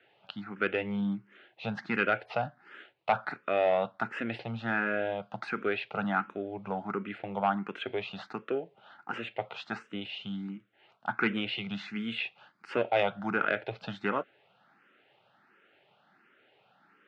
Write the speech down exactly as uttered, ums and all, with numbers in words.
nějakého vedení ženské redakce, tak, uh, tak si myslím, že potřebuješ pro nějakou dlouhodobý fungování potřebuješ jistotu a jsi pak šťastnější a klidnější, když víš, co a jak bude a jak to chceš dělat.